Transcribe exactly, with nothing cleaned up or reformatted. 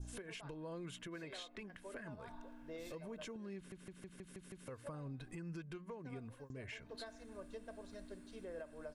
fish belongs to an extinct family, of which only f- f- f- f- are found in the Devonian formations.